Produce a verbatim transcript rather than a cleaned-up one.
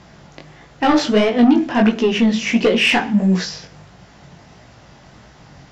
Elsewhere, earnings publications triggered sharp moves.